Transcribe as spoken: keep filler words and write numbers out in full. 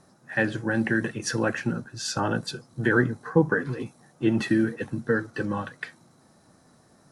has rendered a selection of his sonnets very appropriately into Edinburgh Demotic.